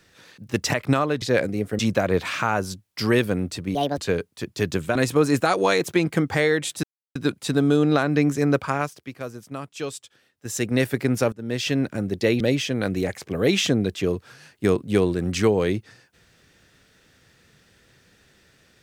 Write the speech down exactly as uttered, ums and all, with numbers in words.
the technology and the information that it has driven to be able to, to, to develop. And I suppose, is that why it's being compared to the, to the moon landings in the past? Because it's not just the significance of the mission and the data and the exploration that you'll you'll you'll enjoy.